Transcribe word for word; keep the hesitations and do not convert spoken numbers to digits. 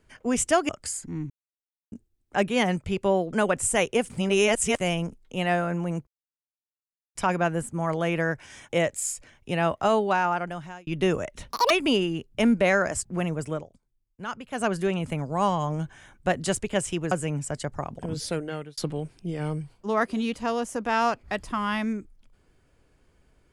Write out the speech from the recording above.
we still get looks. Mm. Again, people know what to say. If it's a thing, you know, and we can talk about this more later, it's, you know, oh, wow, I don't know how you do it. It made me embarrassed when he was little. Not because I was doing anything wrong, but just because he was causing such a problem. It was so noticeable, yeah. Laura, can you tell us about a time